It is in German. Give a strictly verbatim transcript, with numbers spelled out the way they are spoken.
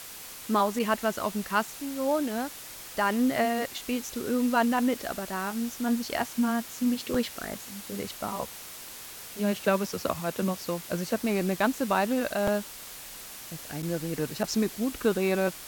Mausi hat was auf dem Kasten, so, ne? Dann äh, spielst du irgendwann damit. Aber da muss man sich erstmal ziemlich durchbeißen, würde ich behaupten. Ja, ich glaube, es ist auch heute noch so. Also ich habe mir eine ganze Weile äh, eingeredet. Ich habe es mir gut geredet,